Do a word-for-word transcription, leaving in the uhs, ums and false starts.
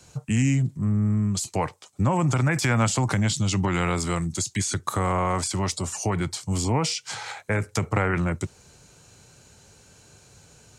и м, спорт. Но в интернете я нашел, конечно же, более развернутый список э, всего, что входит в ЗОЖ. Это правильное питание.